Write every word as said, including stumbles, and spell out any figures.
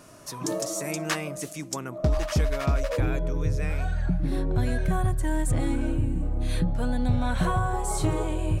With the same lanes, if you wanna pull the trigger, all you gotta do is aim. All you gotta do is aim. Pulling on my heartstrings.